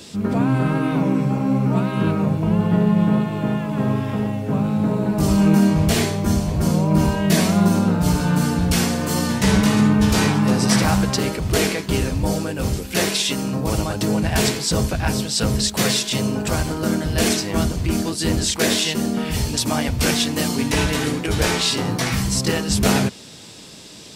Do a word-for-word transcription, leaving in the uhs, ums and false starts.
Take a break, I get a moment of reflection. What am I doing? I ask myself, I ask myself this question. Trying to learn a lesson from the people's indiscretion. And it's my impression that we need a new direction instead of spiraling.